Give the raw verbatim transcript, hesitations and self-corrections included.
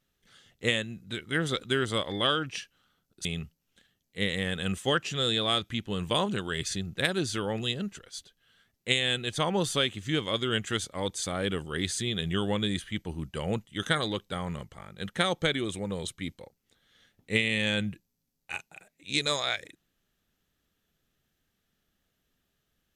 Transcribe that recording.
And th- there's a, there's a large scene, and unfortunately, a lot of people involved in racing, that is their only interest. And it's almost like if you have other interests outside of racing and you're one of these people who don't, you're kind of looked down upon. And Kyle Petty was one of those people. And, uh, you know, I